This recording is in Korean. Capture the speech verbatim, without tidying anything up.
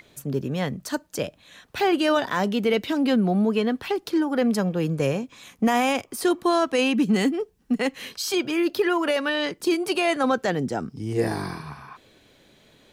말씀드리면 첫째, 팔 개월 아기들의 평균 몸무게는 팔 킬로그램 정도인데 나의 슈퍼 베이비는 십일 킬로그램을 진지게 넘었다는 점. 이야.